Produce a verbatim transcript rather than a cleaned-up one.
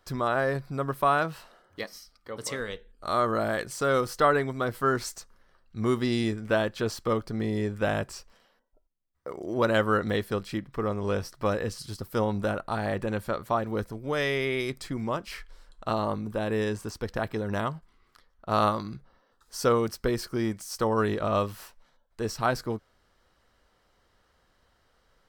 to my number five? Yes, go Let's for hear it. it. All right. So starting with my first movie that just spoke to me, that whatever, it may feel cheap to put on the list, but it's just a film that I identified with way too much. Um, that is The Spectacular Now. Um, so it's basically the story of this high school